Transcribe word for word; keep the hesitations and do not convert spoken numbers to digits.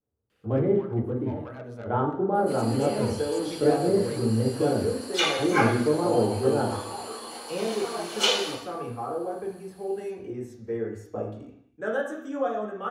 महेश भूपती, रामकुमार रामनाथन, प्रज्ञेश गुन्नेश्वरन आणि Nirupama Vaidyanath. And the Masami Hara weapon he's holding is very spiky. Now that's a view I own in my